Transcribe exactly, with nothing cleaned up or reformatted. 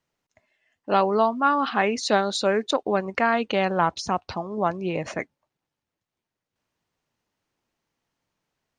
流浪貓喺上水竹運街嘅垃圾桶搵野食